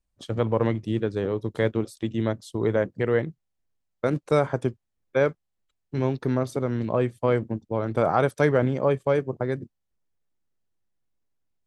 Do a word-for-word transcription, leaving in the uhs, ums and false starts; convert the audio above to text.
شغال برامج جديدة زي الأوتوكاد وال ثري دي ماكس وإلى آخره يعني. فأنت هتبدأ ممكن مثلا من اي خمسة وانت طالع. انت عارف طيب يعني ايه اي خمسة والحاجات دي؟